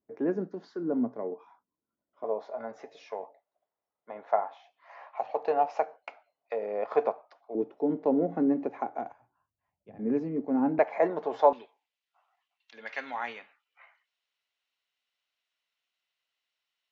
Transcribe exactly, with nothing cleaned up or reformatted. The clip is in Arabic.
لازم تفصل لما تروح. خلاص انا نسيت الشغل، ما ينفعش. هتحط لنفسك آه، خطط وتكون طموح ان انت تحققها. يعني لازم يكون عندك حلم توصل له لمكان معين.